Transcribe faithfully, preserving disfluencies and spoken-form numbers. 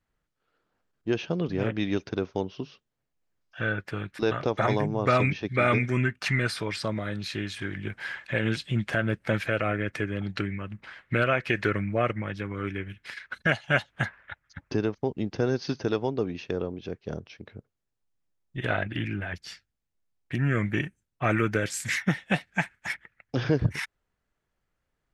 Yaşanır ya Evet, bir yıl telefonsuz. evet, evet. Ben, Laptop ben, falan bu- varsa bir ben, şekilde. ben bunu kime sorsam aynı şeyi söylüyor. Henüz internetten feragat edeni duymadım. Merak ediyorum, var mı acaba öyle bir? Telefon, internetsiz telefon da bir işe yaramayacak yani çünkü. Yani illaki. Bilmiyorum, bir alo dersin.